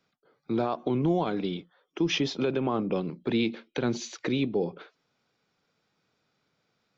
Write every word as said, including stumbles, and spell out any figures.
La unua li tuŝis la demandon pri transskribo.